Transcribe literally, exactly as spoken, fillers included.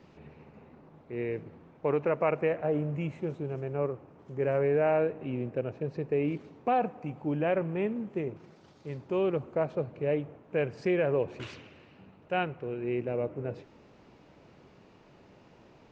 Eh, por otra parte, hay indicios de una menor gravedad y de internación C T I, particularmente en todos los casos que hay tercera dosis, tanto de la vacunación